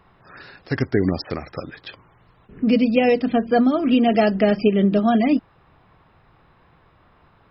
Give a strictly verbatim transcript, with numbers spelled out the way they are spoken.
ተከታዩን አሰናድታለች። ግድያው የተፈጸመው ሊነጋጋ ሲል እንደሆነ